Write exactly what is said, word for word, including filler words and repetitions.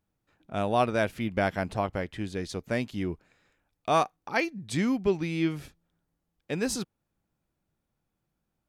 Uh, a lot of that feedback on Talkback Tuesday, so thank you. Uh, I do believe, and this is